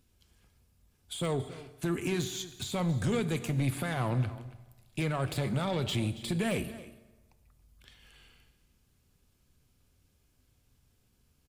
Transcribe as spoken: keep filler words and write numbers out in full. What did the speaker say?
So there is some good that can be found in our technology today.